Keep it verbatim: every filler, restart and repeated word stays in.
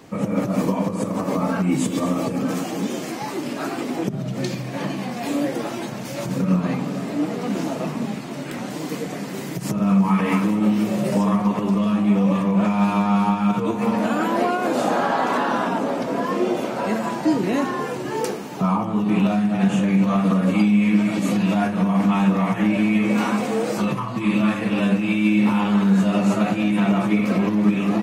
Bapak Sarpati Sukarajana Assalamualaikum warahmatullahi wabarakatuh. A'udzu billahi minasyaitonir rajim. Bismillahirrahmanirrahim. Alhamdulillahilladzi anzala sakinata fi qulubil